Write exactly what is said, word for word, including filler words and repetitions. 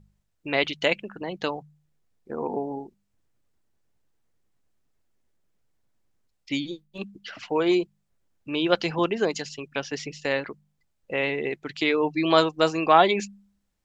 médio e técnico, né? Então, eu sim, foi meio aterrorizante, assim, para ser sincero. É, porque eu vi uma das linguagens